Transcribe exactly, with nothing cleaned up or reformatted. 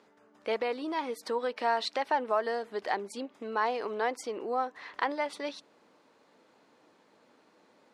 Der Berliner Historiker Stefan Wolle wird am siebten Mai um neunzehn Uhr anlässlich